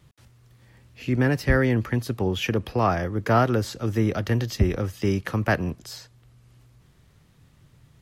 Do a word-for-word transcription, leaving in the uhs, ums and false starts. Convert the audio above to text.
Humanitarian principles should apply regardless of the identity of the combatants.